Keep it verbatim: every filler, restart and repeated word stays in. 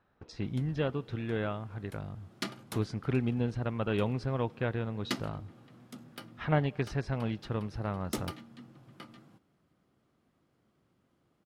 인자도 들려야 하리라. 그것은 그를 믿는 사람마다 영생을 얻게 하려는 것이다. 하나님께서 세상을 이처럼 사랑하사